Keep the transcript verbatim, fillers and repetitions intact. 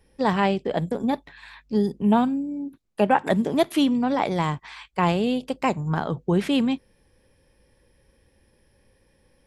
là hay, tôi ấn tượng nhất l- nó cái đoạn ấn tượng nhất phim nó lại là cái cái cảnh mà ở cuối phim ấy.